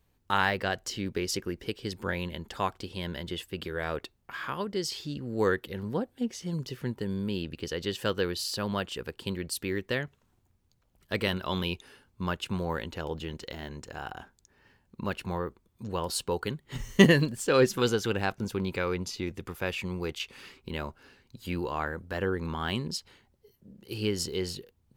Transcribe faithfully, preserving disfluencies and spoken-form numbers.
I got to basically pick his brain and talk to him and just figure out how does he work and what makes him different than me, because I just felt there was so much of a kindred spirit there. Again, only much more intelligent and uh, much more well-spoken. And so I suppose that's what happens when you go into the profession, which, you know, you are bettering minds. His is